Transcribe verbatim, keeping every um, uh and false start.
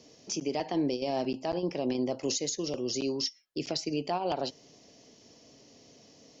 Incidirà també a evitar l'increment de processos erosius i facilitar la regeneració.